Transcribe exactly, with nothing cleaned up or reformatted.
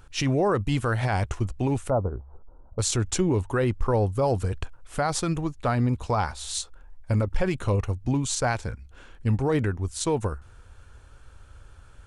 She wore a beaver hat with blue feathers, a surtout of gray pearl velvet fastened with diamond clasps, and a petticoat of blue satin embroidered with silver.